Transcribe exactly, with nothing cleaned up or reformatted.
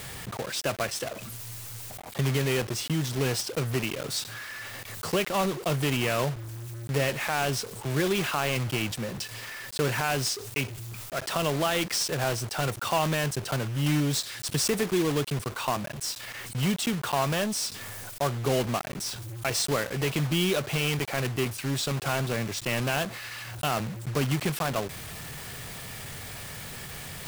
course, step by step. And again, they have this huge list of videos. Click on a video that has really high engagement. So it has a, a ton of likes, it has a ton of comments, a ton of views. Specifically, we're looking for comments. YouTube comments are gold mines, I swear. They can be a pain to kind of dig through sometimes, I understand that. Um, but you can find a